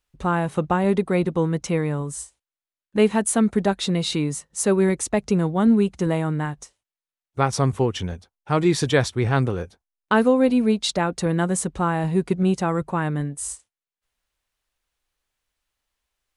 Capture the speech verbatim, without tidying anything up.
supplier for biodegradable materials. They've had some production issues, so we're expecting a one-week delay on that. That's unfortunate. How do you suggest we handle it? I've already reached out to another supplier who could meet our requirements.